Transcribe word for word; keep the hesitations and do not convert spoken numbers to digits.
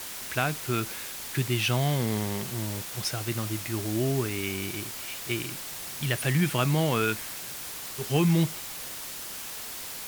plaques que, que des gens ont, ont conservé dans des bureaux et, et il a fallu vraiment euh, remonter.